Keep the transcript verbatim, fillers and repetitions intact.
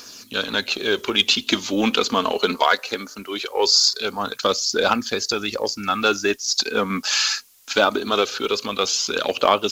ja in der äh, Politik gewohnt, dass man auch in Wahlkämpfen durchaus äh, mal etwas äh, handfester sich auseinandersetzt. Ähm, werbe immer dafür, dass man das auch da